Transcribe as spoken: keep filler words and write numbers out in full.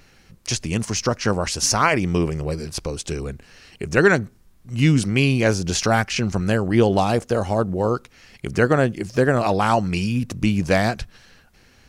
just the infrastructure of our society moving the way that it's supposed to. And if they're going to use me as a distraction from their real life, their hard work, if they're going to if they're going to allow me to be that,